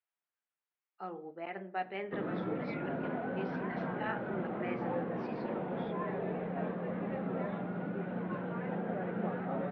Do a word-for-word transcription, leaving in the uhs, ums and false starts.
El govern va prendre mesures perquè poguessin estar en la presa de decisions.